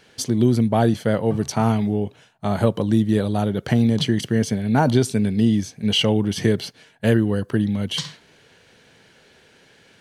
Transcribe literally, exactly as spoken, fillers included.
Losing body fat over time will uh, help alleviate a lot of the pain that you're experiencing, and not just in the knees, in the shoulders, hips, everywhere pretty much.